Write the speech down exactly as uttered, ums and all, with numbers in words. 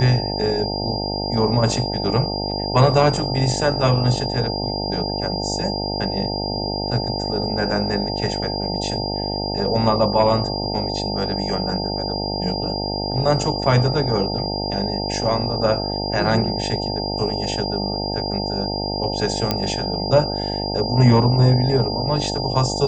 ve e, bu yoruma açık bir durum. Bana daha çok bilişsel davranışçı terapi uyguluyordu kendisi. Hani bu takıntıların nedenlerini keşfetmem için, e, onlarla bağlantı kurmam için böyle bir yönlendirmede bulunuyordu. Bundan çok fayda da gördüm. Yani şu anda da herhangi bir şekilde bir sorun yaşadığımda, bir takıntı, obsesyon yaşadığımda e, bunu yorumlayabiliyorum. Ama işte bu hastalık